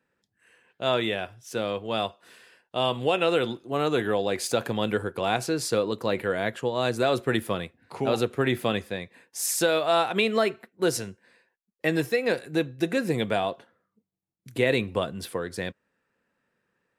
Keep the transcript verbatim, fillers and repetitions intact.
Oh yeah. So well, um, one other one other girl like stuck them under her glasses, so it looked like her actual eyes. That was pretty funny. Cool. That was a pretty funny thing. So uh, I mean, like, listen, and the thing, the the good thing about getting buttons, for example,